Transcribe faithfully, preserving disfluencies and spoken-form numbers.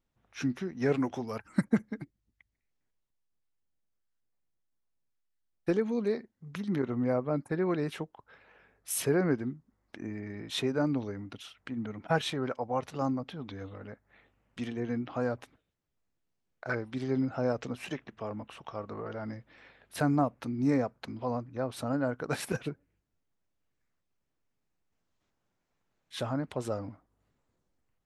Çünkü yarın okul var. Televole bilmiyorum ya. Ben televoleyi çok sevemedim. Ee, şeyden dolayı mıdır bilmiyorum. Her şey böyle abartılı anlatıyordu ya böyle. Birilerinin hayatını, birilerinin hayatına sürekli parmak sokardı böyle hani. Sen ne yaptın, niye yaptın falan. Ya sana ne arkadaşlar? Şahane Pazar mı?